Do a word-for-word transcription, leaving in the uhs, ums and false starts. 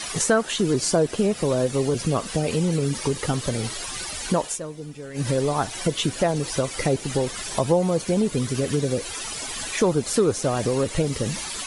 The self she was so careful over was not by any means good company. Not seldom during her life had she found herself capable of almost anything to get rid of it, short of suicide or repentance.